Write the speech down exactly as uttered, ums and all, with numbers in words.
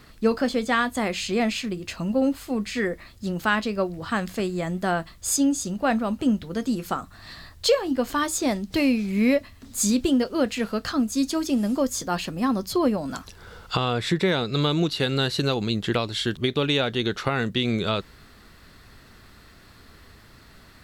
有科学家在实验室里成功复制引发这个武汉肺炎的新型冠状病毒的地方。这样一个发现对于疾病的遏制和抗击究竟能够起到什么样的作用呢？啊、呃，是这样。那么目前呢，现在我们已经知道的是，维多利亚这个传染病呃。